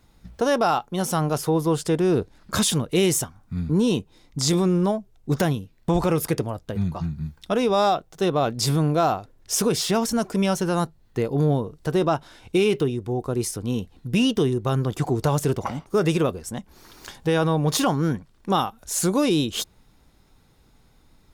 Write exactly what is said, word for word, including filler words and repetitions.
例えば皆さんが想像している歌手の A さんに自分の歌にボーカルをつけてもらったりとか、うんうんうん、あるいは例えば自分がすごい幸せな組み合わせだなって思う、例えば A というボーカリストに B というバンドの曲を歌わせるとかね、これができるわけですね。であのもちろんまあすごい